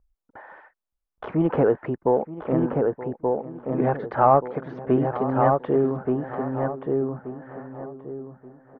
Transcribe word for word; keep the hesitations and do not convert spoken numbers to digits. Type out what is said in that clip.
communicate with people, communicate with people, and you have to talk, you have to speak, and you have to speak, and you have to